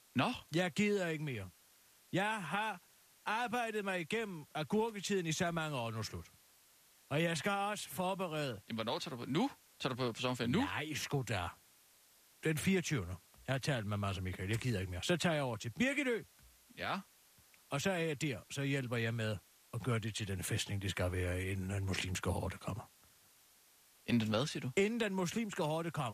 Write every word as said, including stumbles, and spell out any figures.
Nå? Jeg gider ikke mere. Jeg har arbejdet mig igennem agurketiden i så mange år nu slut. Og jeg skal også forberede... Jamen, hvornår tager du på? Nu? Tager du på, på sommerferie nu? Nej, sgu da. Den fireogtyvende Jeg har talt med Mads og Michael. Jeg gider ikke mere. Så tager jeg over til Birgitø. Ja. Og så er jeg der. Så hjælper jeg med at gøre det til den fæstning, det skal være, inden den muslimske horde kommer. Inden den hvad, siger du? Inden den muslimske horde kommer.